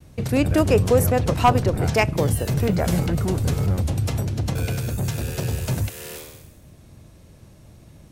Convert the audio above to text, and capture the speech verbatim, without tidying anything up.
টুইটটোক একৈশে প্ৰভাৱিতকৈ tag কৰিছে Twitter